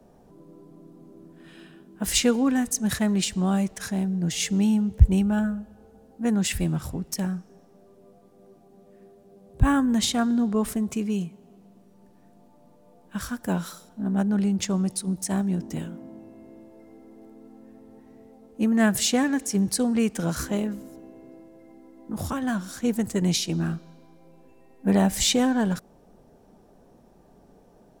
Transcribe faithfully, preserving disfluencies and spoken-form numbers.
אפשרו לעצמכם לשמוע אתכם נושמים פנימה ונושפים החוצה. פעם נשמנו באופן טבעי. אחר כך למדנו לנשום מצומצם יותר. אם נאפשר לצמצום להתרחב, נוכל להרחיב את הנשימה ולאפשר לה